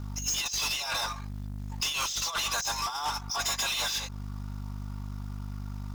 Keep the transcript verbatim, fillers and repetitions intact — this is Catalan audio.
i estudiàrem Dioscòrides en mà el que calia fer.